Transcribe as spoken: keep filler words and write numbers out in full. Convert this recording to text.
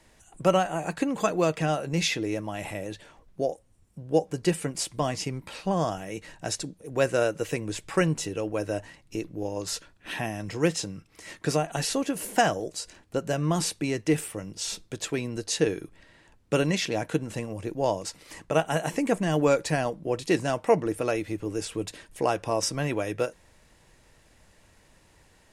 But I, I couldn't quite work out initially in my head what what the difference might imply as to whether the thing was printed or whether it was handwritten. Because I, I sort of felt that there must be a difference between the two. But initially I couldn't think what it was. But I, I think I've now worked out what it is. Now, probably for lay people this would fly past them anyway, but